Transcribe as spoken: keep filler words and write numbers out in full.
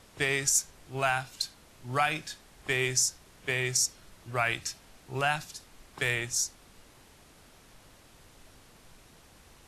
bass, left, right, bass, bass, right, left, bass.